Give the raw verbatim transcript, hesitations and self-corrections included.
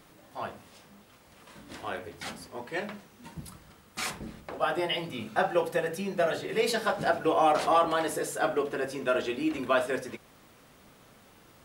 هاي هاي ريديوس اوكي. وبعدين عندي قبله ب ثلاثين درجه. ليش اخذت قبله ار ار ماينس اس قبله ب ثلاثين درجه؟ ليدنج باي ثلاثين